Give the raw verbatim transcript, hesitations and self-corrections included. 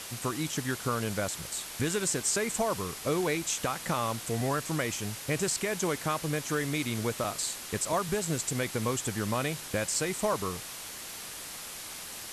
for each of your current investments. Visit us at safe harbor O H dot com for more information and to schedule a complimentary meeting with us. It's our business to make the most of your money. That's Safe Harbor